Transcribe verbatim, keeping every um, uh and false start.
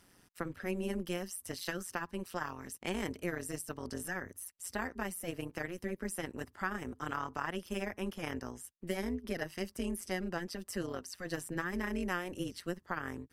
From premium gifts to show-stopping flowers and irresistible desserts, start by saving thirty-three percent with Prime on all body care and candles. Then get a fifteen-stem bunch of tulips for just nine ninety-nine each with Prime.